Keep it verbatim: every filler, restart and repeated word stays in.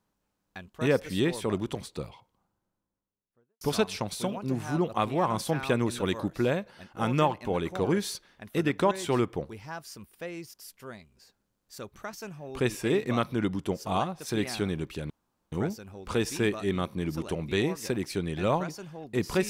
et appuyez sur le bouton Store. Pour cette chanson, nous voulons avoir un son de piano sur les couplets, un orgue pour les chorus et des cordes sur le pont. Pressez et maintenez le bouton A, sélectionnez le piano. Pressez et maintenez le bouton B, sélectionnez l'orgue, et pressez